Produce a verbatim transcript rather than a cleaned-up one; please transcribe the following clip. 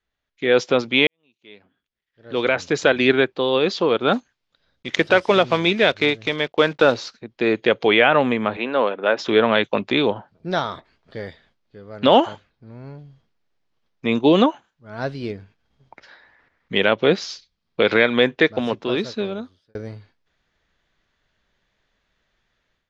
que ya estás bien y que Gracias, lograste doctor. salir de todo eso, ¿verdad? ¿Y qué tal con la Sí, familia? ¿Qué, qué me cuentas? Que te, te apoyaron, me imagino, ¿verdad? Estuvieron ahí contigo. no, ¿qué? ¿Qué van a ¿No? estar? No, ¿Ninguno? nadie. Mira, pues, pues realmente, Así como tú pasa dices, cuando ¿verdad? sucede.